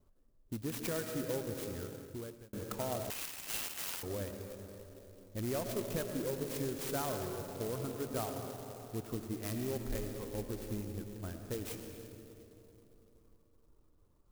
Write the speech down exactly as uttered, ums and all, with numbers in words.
He discharged the overseer who had been the cause of the way. And he also kept the overseer's salary of four hundred dollars, which was the annual pay for overseeing his plantation.